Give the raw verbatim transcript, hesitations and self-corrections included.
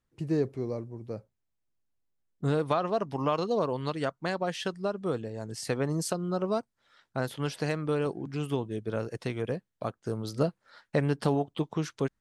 Pide yapıyorlar burada. Ee, Var var, buralarda da var. Onları yapmaya başladılar böyle. Yani seven insanları var. Yani sonuçta hem böyle ucuz da oluyor biraz ete göre baktığımızda. Hem de tavuklu kuşbaşı